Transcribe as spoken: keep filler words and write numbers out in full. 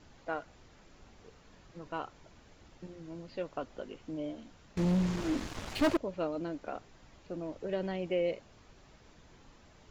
たのが、うん、面白かったですね。うん。さとこさんはなんか、その占いで